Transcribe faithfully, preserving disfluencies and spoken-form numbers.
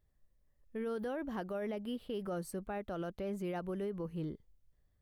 ৰদৰ ভাগৰ লাগি সেই গছজোপাৰ তলতে জিৰাবলৈ বহিল